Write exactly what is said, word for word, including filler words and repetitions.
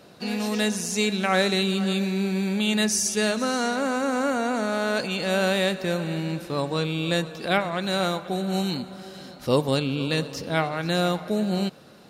ننزل عليهم من السماء آية فظلت أعناقهم فظلت أعناقهم